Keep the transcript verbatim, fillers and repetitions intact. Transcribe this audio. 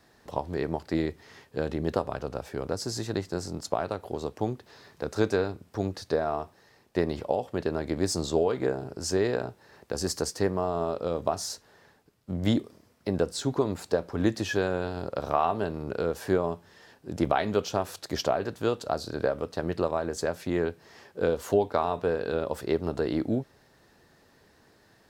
brauchen wir eben auch die, die Mitarbeiter dafür. Das ist sicherlich das ist ein zweiter großer Punkt. Der dritte Punkt, der, den ich auch mit einer gewissen Sorge sehe, das ist das Thema, was, wie in der Zukunft der politische Rahmen für die Weinwirtschaft gestaltet wird. Also da wird ja mittlerweile sehr viel Vorgabe auf Ebene der E U.